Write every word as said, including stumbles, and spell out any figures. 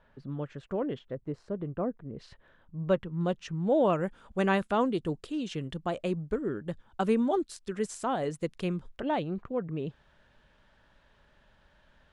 was much astonished at this sudden darkness, but much more when I found it occasioned by a bird of a monstrous size that came flying toward me.